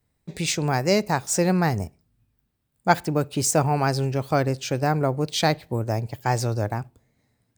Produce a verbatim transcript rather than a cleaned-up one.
پیش اومده تقصیر منه. وقتی با کیسه هام از اونجا خارج شدم لابد شک بردن که غذا دارم.